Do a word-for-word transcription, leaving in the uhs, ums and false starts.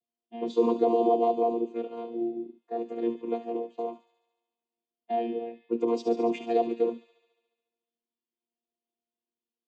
وصلنا كمان مع بعض وعملوا فرقة وكانت تجربة كلها حلوة بصراحة. أيوه أيوه. أنت ما سمعت لهمش حاجة قبل كده؟